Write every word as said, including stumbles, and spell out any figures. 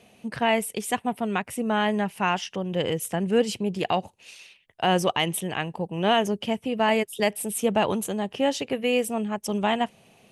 Umkreis, ich sage mal, von maximal 'ner Fahrstunde ist, dann würde ich mir die auch, äh, so einzeln angucken, ne? Also, Cathy war jetzt letztens hier bei uns in der Kirche gewesen und hat so 'n Weihnachts